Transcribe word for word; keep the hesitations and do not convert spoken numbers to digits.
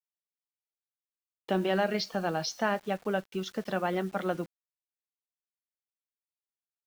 També a la resta de l'estat hi ha col·lectius que treballen per l'educació.